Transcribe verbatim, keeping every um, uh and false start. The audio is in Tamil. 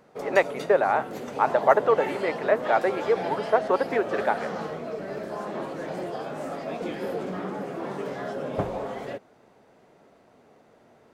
என்ன கிண்டலா, அந்த படத்தோட ரீமேக்ல கதையையே முழுசா சொதப்பி வச்சிருக்காங்க.